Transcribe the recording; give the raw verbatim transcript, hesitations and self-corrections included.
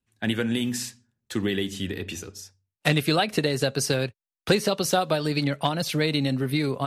and even links to related episodes. And if you like today's episode, please help us out by leaving your honest rating and review on